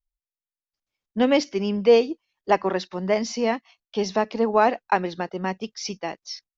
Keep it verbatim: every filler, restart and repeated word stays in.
Només tenim d'ell la correspondència que es va creuar amb els matemàtics citats.